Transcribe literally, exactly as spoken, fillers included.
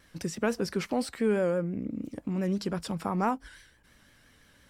monter ses places parce que je pense que euh, mon ami qui est parti en pharma,